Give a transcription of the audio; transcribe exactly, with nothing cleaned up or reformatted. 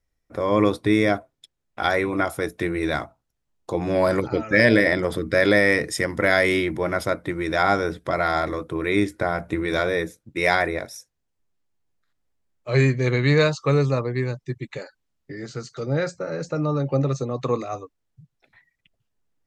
Todos los días hay una festividad. Como en los Claro. hoteles, en los hoteles siempre hay buenas actividades para los turistas, actividades diarias. Oye, de bebidas, ¿cuál es la bebida típica? Y dices, con esta, esta no la encuentras en otro lado.